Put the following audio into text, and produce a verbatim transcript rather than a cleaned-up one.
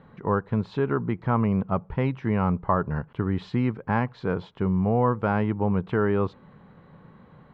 or consider becoming a Patreon partner to receive access to more valuable materials